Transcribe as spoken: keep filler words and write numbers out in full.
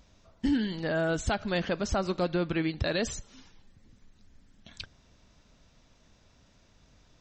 საქმე ეხება საზოგადოებრივ ინტერესს.